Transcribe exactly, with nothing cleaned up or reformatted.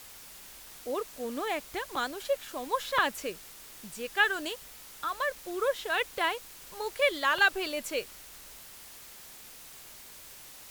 ওর কোনও একটা মানসিক সমস্যা আছে যে কারণে আমার পুরো শার্টটায় মুখের লালা ফেলেছে।